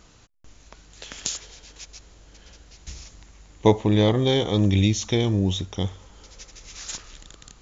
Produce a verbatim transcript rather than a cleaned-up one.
популярная английская музыка